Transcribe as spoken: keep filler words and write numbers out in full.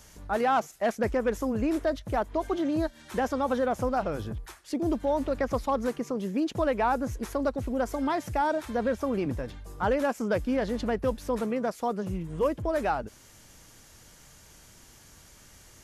Aliás, essa daqui é a versão Limited, que é a topo de linha dessa nova geração da Ranger. O segundo ponto é que essas rodas aqui são de vinte polegadas e são da configuração mais cara da versão Limited. Além dessas daqui, a gente vai ter a opção também das rodas de dezoito polegadas.